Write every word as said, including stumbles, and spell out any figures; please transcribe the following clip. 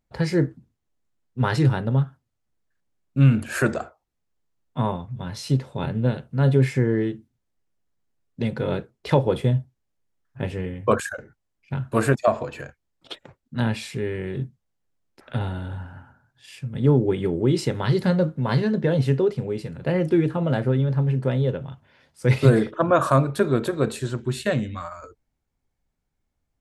它是马戏团的吗？嗯，是的。哦，马戏团的，那就是那个跳火圈还是不是，啥？不是跳火圈。那是呃什么又危有危险？马戏团的马戏团的表演其实都挺危险的，但是对于他们来说，因为他们是专业的嘛，所以 对，他们还这个这个其实不限于马，